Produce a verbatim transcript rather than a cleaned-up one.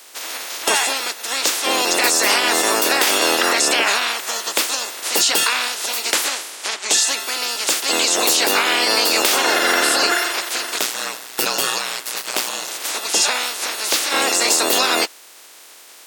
Performing three songs, that's a half a pack. That's that high roller flow. Get your eyes on your throat. Have you sleeping in your sneakers with your iron in your room? Sleep and keep it slow. No lie to the home. There was times on the signs they supply me.